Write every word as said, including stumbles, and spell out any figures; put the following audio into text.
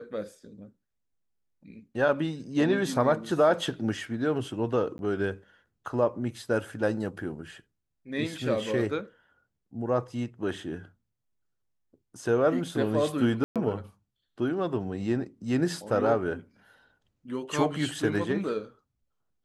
versiyonu. Ya bir yeni Onu bir sanatçı daha dinleyebilirsin. çıkmış biliyor musun? O da böyle club mixler filan yapıyormuş. Neymiş İsmi abi şey adı? Murat Yiğitbaşı. Sever İlk misin onu, defa hiç duydun duydum abi. mu? Duymadın mı? Yeni, yeni Aa, star yok. abi. Yok abi Çok hiç duymadım yükselecek. da.